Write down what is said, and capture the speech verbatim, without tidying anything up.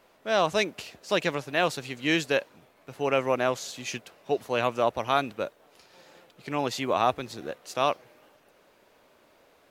Well, I think it's like everything else. If you've used it before everyone else, you should hopefully have the upper hand, but you can only see what happens at the start.